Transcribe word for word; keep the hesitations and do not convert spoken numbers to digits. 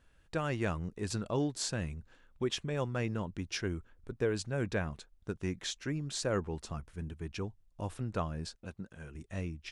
Die young is an old saying which may or may not be true, but there is no doubt that the extreme cerebral type of individual often dies at an early age.